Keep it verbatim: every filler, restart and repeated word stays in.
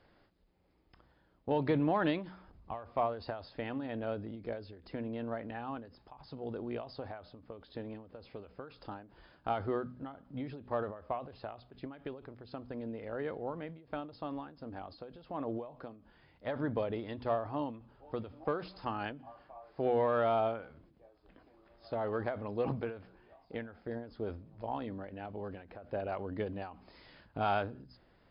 Well, good morning, our Father's House family. I know that you guys are tuning in right now, and it's possible that we also have some folks tuning in with us for the first time uh, who are not usually part of our Father's House, but you might be looking for something in the area, or maybe you found us online somehow. So I just want to welcome everybody into our home for the first time for, uh, sorry, we're having a little bit of interference with volume right now, but we're going to cut that out. We're good now. Uh,